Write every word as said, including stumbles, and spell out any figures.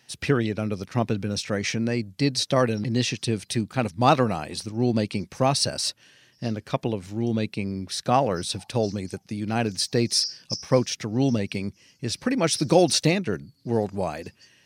period under the Trump administration, they did start an initiative to kind of modernize the rulemaking process. And a couple of rulemaking scholars have told me that the United States approach to rulemaking is pretty much the gold standard worldwide.